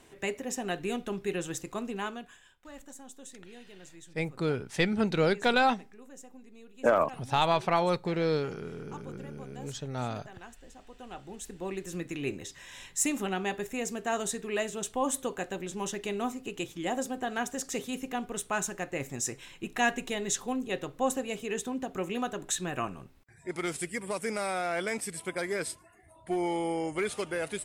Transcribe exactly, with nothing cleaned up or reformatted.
Πέτρες εναντίον των πυροσβεστικών δυνάμεων που έφτασαν στο σημείο για να σβήσουν. Fengu fimm hundruð aukalega og það var frá einhverju svona από το να μπουν στην πόλη της Μυτιλήνης. Σύμφωνα με απευθείας μετάδοση του Lesbos Post, ο καταβλισμός εκενώθηκε και χιλιάδες μετανάστες ξεχύθηκαν προς πάσα κατεύθυνση. Οι κάτοικοι ανησυχούν για το πώς θα διαχειριστούν τα προβλήματα που ξημερώνουν. Η περιοριστική προσπαθεί να ελέγξει τις πυρκαγιές που βρίσκονται αυτή